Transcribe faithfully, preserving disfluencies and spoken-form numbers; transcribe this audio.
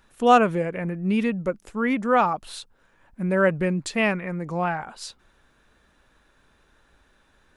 flood of it, and it needed but three drops, and there had been ten in the glass.